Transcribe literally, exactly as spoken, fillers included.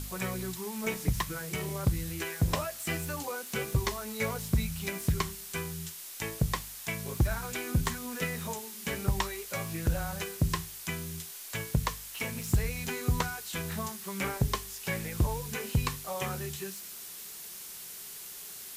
When all your rumors explain, oh, I believe. What is the worth of the one you're speaking to? What value do they hold in the weight of your life? Can they save you out your compromise? Can they hold the heat, or are they just